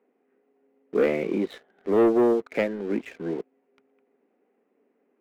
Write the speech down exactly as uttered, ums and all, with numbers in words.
Where is Lower Kent Ridge Road?